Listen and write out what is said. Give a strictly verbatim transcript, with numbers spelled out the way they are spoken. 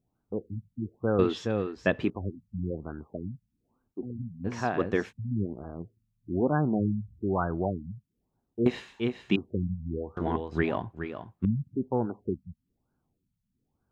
It shows shows that people have more than things. This is what they're feeling of. Would I know who I was if if these things were real? Real. Most people mistake